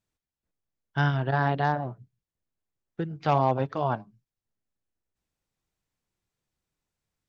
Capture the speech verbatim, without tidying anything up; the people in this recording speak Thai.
อ่าได้ได้ขึ้นจอไว้ก่อน